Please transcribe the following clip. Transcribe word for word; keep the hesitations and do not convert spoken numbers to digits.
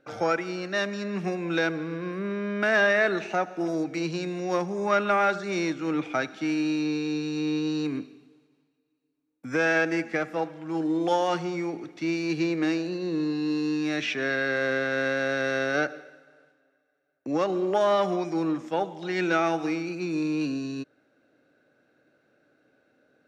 آخرين منهم لما يلحقوا بهم وهو العزيز الحكيم ذلك فضل الله يؤتيه من يشاء والله ذو الفضل العظيم